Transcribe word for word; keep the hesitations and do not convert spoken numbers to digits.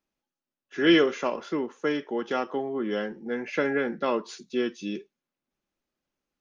只有少数非国家公务员能升任到此阶级。